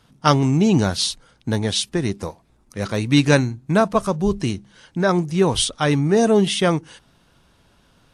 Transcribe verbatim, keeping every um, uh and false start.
ang ningas ng Espiritu. Kaya kaibigan, napakabuti na ang Diyos ay meron siyang